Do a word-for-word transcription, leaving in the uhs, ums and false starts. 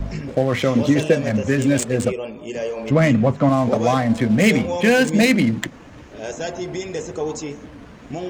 Polar show in Houston, and business is up. Dwayne, what's going on with the Lion too? Maybe, just maybe.